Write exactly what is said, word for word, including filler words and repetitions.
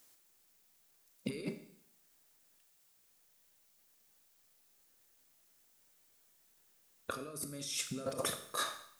ايه؟ خلاص ماشي، لا تقلق.